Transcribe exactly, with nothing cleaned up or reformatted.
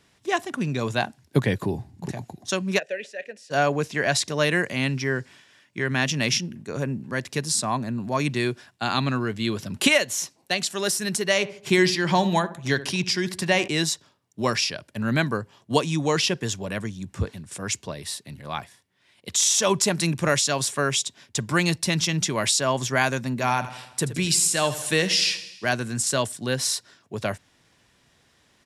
Yeah, I think we can go with that. Okay, cool. Cool, okay. cool, cool. So you got thirty seconds uh, with your escalator and your your imagination. Go ahead and write the kids a song. And while you do, uh, I'm going to review with them. Kids, thanks for listening today. Here's your homework. Your key truth today is worship. And remember, what you worship is whatever you put in first place in your life. It's so tempting to put ourselves first, to bring attention to ourselves rather than God, to be selfish rather than selfless with our